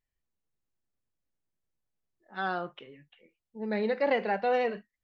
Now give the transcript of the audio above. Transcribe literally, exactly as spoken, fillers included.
Ah, ok, ok. Me imagino que retrato de,